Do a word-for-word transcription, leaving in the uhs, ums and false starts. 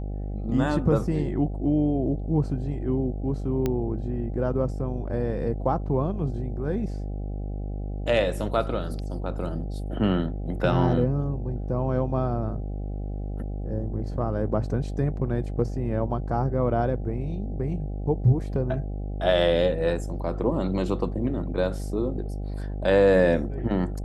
E tipo Nada a assim, ver. o, o, o curso de, o curso de graduação é, é quatro anos de inglês? É, são quatro anos, são quatro anos. Hum, então, Caramba, então é uma. É, como é que se fala? É bastante tempo, né? Tipo assim, é uma carga horária bem, bem robusta, né? é, é, são quatro anos, mas já tô terminando, graças a Deus. É, É isso aí. hum,